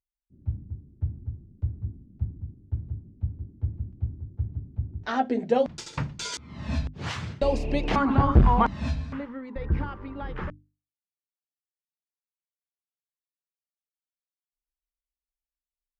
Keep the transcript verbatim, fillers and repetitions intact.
I've been dope. Those big condos, my delivery they copy like.